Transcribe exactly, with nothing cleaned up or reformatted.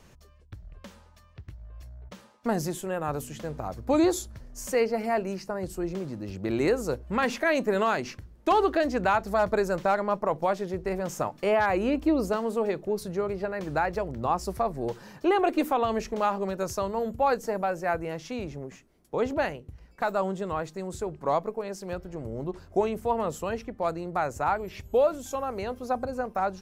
Mas isso não é nada sustentável. Por isso, seja realista nas suas medidas, beleza? Mas cá entre nós, todo candidato vai apresentar uma proposta de intervenção. É aí que usamos o recurso de originalidade ao nosso favor. Lembra que falamos que uma argumentação não pode ser baseada em achismos? Pois bem, cada um de nós tem o seu próprio conhecimento de mundo, com informações que podem embasar os posicionamentos apresentados